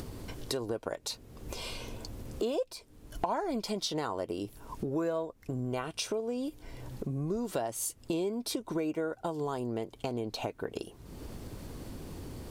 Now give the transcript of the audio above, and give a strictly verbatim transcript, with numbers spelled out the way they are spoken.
deliberate. It, our intentionality will naturally move us into greater alignment and integrity.